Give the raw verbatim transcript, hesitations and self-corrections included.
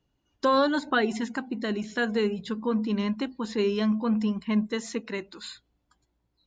Todos los países capitalistas de dicho continente poseían contingentes secretos.